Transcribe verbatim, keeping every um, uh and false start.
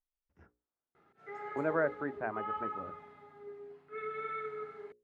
Whenever I have free time, I just make lists.